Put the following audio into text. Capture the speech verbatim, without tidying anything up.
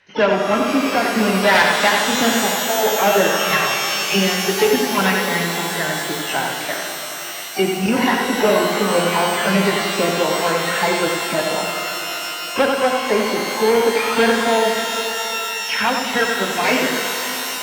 So once you start doing that, that presents a whole other challenge. And the biggest one I find from parents is childcare. If you have to go to an alternative schedule or a hybrid schedule, let's, let's face it, schools are critical childcare providers.